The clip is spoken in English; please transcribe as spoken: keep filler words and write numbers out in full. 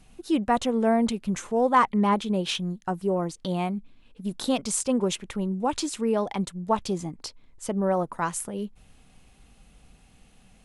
You'd better learn to control that imagination of yours, Anne, if you can't distinguish between what is real and what isn't, said Marilla crossly.